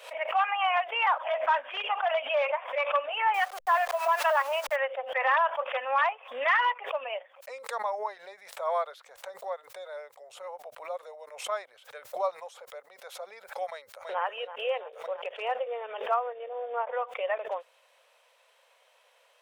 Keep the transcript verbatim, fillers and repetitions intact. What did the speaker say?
Se comen en el día el pancito que le llega, de comida ya tú sabes cómo anda la gente desesperada porque no hay nada que comer. En Camagüey, Lady Tavares, que está en cuarentena en el Consejo Popular de Buenos Aires, del cual no se permite salir, comenta. Nadie tiene, porque fíjate que en el mercado vendieron un arroz que era de con